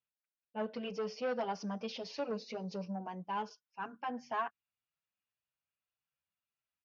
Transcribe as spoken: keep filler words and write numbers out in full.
La utilització de les mateixes solucions ornamentals fan pensar